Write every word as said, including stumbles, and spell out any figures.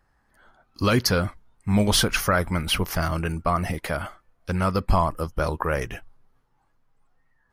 Later, more such fragments were found in Banjica, another part of Belgrade.